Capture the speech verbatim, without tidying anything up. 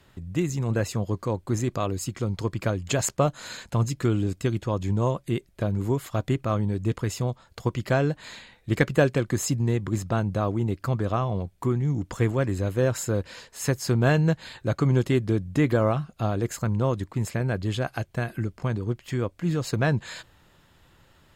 Des inondations records causées par le cyclone tropical Jasper, tandis que le territoire du Nord est à nouveau frappé par une dépression tropicale. Les capitales telles que Sydney, Brisbane, Darwin et Canberra ont connu ou prévoient des averses cette semaine. La communauté de Degarra, à l'extrême nord du Queensland, a déjà atteint le point de rupture plusieurs semaines.